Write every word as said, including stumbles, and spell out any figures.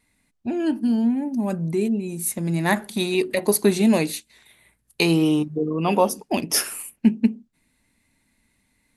Uhum, uma delícia, menina. Aqui é cuscuz de noite. E eu não gosto muito.